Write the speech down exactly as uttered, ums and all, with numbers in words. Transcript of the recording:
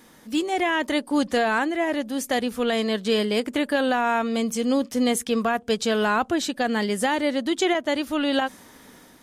Vinerea trecută, ANRE a redus tariful la energie electrică, l-a menținut neschimbat pe cel la apă și canalizare. Reducerea tarifului la